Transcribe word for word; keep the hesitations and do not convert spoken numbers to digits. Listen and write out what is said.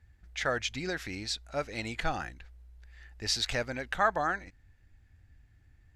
charge dealer fees of any kind. This is Kevin at Car Barn.